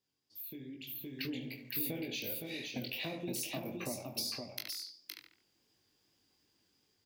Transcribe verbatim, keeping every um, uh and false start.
food, food drink, drink, furniture, furniture, and countless, and countless other products. Other products.